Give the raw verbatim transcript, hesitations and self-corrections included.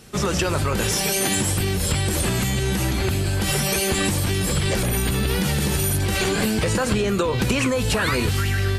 Los Jonas Brothers. Estás viendo Disney Channel.